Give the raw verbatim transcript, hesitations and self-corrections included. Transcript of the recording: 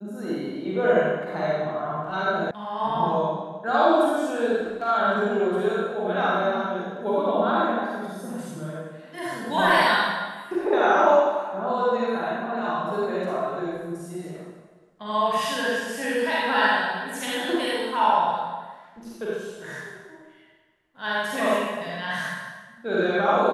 自己一个人开嘛，然后他可能然后哦。然后就是当然就是我觉得我们两个跟他们我跟我妈跟他出去算什么？那很怪啊。对啊，然后然后那个反正他们俩好像就可以找一对夫妻这样。哦，是的，是确实太怪了，这钱可能给都套了。确实。啊，确实哦，很尴尬。对对，然后我